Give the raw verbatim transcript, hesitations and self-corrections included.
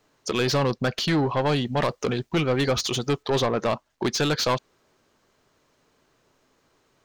Tal ei saanud McHugh Hawaii maratonil põlvevigastuse tõttu osaleda, kuid selleks aastaks